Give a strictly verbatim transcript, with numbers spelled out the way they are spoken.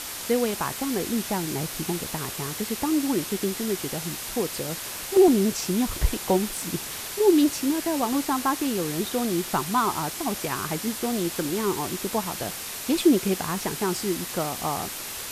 所以我也把这样的印象来提供给大家，就是当如果你最近真的觉得很挫折，莫名其妙被攻击，莫名其妙在网络上发现有人说你仿冒啊、造假，还是说你怎么样哦，一些不好的，也许你可以把它想象是一个呃